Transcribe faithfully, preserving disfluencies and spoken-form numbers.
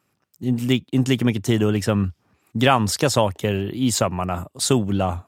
inte, li- inte lika mycket tid att liksom granska saker i sömmarna, sola